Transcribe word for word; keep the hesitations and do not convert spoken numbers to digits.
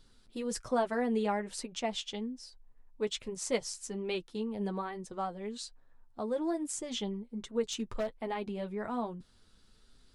He was clever in the art of suggestions, which consists in making, in the minds of others, a little incision into which you put an idea of your own.